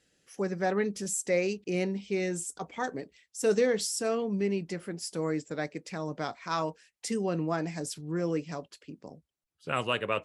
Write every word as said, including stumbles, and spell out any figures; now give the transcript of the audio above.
for the veteran to stay in his apartment. So there are so many different stories that I could tell about how two one one has really helped people. Sounds like about